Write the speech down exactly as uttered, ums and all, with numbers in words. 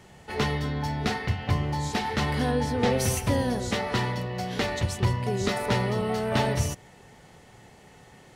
'Cause we're still